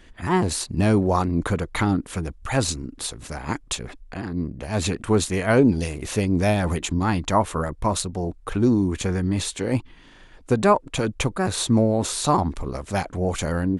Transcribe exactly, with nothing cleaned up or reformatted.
As no one could account for the presence of that, and as it was the only thing there which might offer a possible clue to the mystery, the doctor took a small sample of that water and